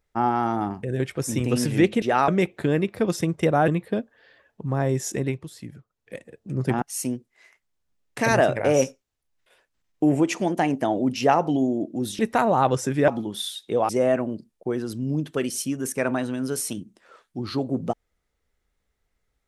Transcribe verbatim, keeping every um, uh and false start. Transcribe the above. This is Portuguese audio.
Ah, Entendeu? Tipo assim, você vê entendi. que ele, a Já, mecânica, você interage, mas ele é impossível. É, não tem, ah, sim. é muito sem Cara, graça. é, eu vou te contar então, o Diablo, os Ele tá lá, você vê. a- Diablos, eu acho que fizeram coisas muito parecidas, que era mais ou menos assim. O jogo